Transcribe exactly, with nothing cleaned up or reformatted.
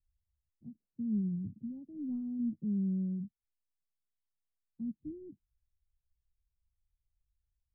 Let's see. The other one is I think